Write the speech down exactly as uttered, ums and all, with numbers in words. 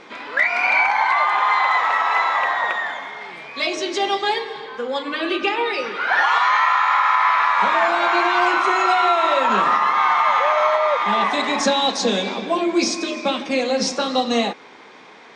Ladies and gentlemen, the one and only Gary. Hello, everyone. Now I think it's our turn. Why don't we stop back here? Let's stand on there.